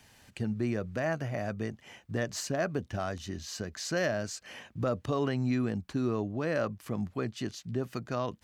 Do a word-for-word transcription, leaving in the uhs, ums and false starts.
can be a bad habit that sabotages success by pulling you into a web from which it's difficult